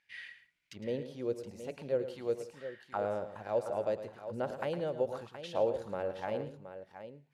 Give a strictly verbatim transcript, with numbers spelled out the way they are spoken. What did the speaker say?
die Main-Keywords und die Secondary-Keywords äh, herausarbeite und nach einer Woche schaue ich mal rein,